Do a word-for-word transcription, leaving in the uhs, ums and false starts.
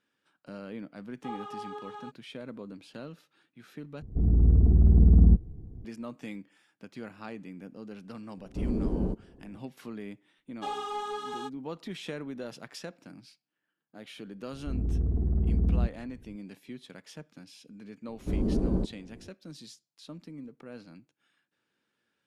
uh, you know, everything that is important to share about themselves, you feel better. There's nothing that you're hiding that others don't know, but you know, and hopefully, you know, what you share with us, acceptance, actually doesn't imply anything in the future. Acceptance, there is no fix, no change. Acceptance is something in the present.